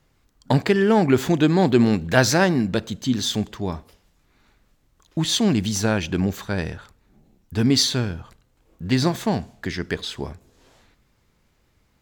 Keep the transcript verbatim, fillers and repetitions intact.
En quelle langue le fondement de mon Dasein bâtit-il son toit? Où sont les visages de mon frère, de mes sœurs, des enfants que je perçois?